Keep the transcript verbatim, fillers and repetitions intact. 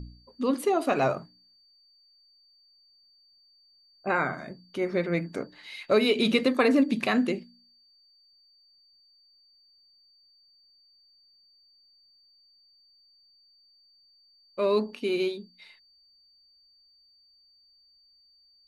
¿Dulce o salado? Ah, qué perfecto. Oye, ¿y qué te parece el picante? Ok.